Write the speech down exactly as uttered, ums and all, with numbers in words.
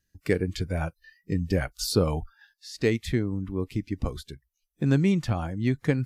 get into that in depth. So stay tuned. We'll keep you posted. In the meantime, you can